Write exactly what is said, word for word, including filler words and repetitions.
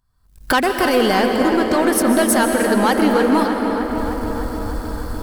கடற்கரையில குடும்பத்தோட சுண்டல் சாப்பிடுறது மாதிரி வருமா?